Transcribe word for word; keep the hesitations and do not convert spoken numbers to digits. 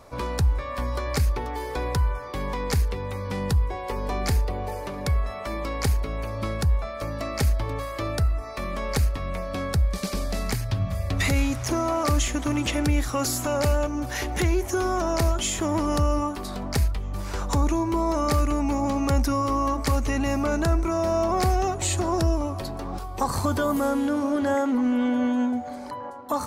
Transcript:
پیدا شد اونی که میخواستم، پیدا شد، آروم آروم اومد و با دل منم را شد. با خدا ممنونم، با